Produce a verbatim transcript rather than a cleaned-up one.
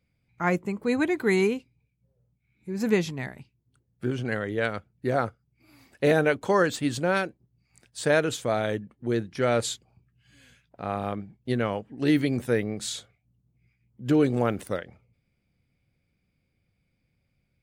I think we would agree he was a visionary. Visionary, yeah, yeah. And, of course, he's not satisfied with just, um, you know, leaving things, doing one thing.